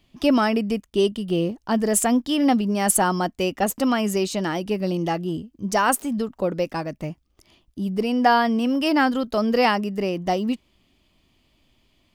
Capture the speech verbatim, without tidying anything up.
ಆಯ್ಕೆ ಮಾಡಿದ್ದಿದ್ ಕೇಕಿಗೆ ಅದ್ರ ಸಂಕೀರ್ಣ ವಿನ್ಯಾಸ ಮತ್ತೆ ಕಸ್ಟಮೈಸೇಷನ್ ಆಯ್ಕೆಗಳಿಂದಾಗಿ ಜಾಸ್ತಿ ದುಡ್ಡ್ ಕೊಡ್ಬೇಕಾಗತ್ತೆ. ಇದ್ರಿಂದ ನಿಮ್ಗೇನಾದ್ರೂ ತೊಂದ್ರೆ ಆಗಿದ್ರೆ ದಯ್ವಿಟ್